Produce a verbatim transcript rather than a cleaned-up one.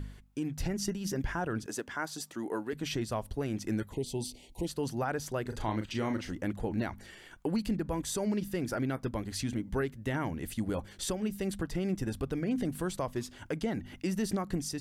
intensities and patterns as it passes through or ricochets off planes in the crystal's crystal's lattice-like atomic geometry, end quote. Now, we can debunk so many things, I mean not debunk, excuse me, break down, if you will, so many things pertaining to this, but the main thing first off is, again, is this not consistent